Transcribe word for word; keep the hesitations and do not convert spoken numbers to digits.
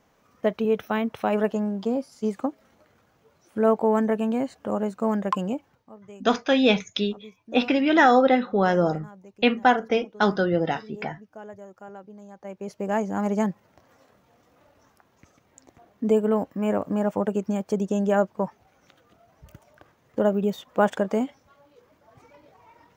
Thirty eight point five रखेंगे seize को, flow को वन रखेंगे, स्टोरेज को वन रखेंगे। Dostoyevsky escribió la obra El jugador, en parte autobiográfica. देख लो मेरा मेरा फ़ोटो कितनी अच्छे दिखेंगे आपको। थोड़ा वीडियो फास्ट करते हैं।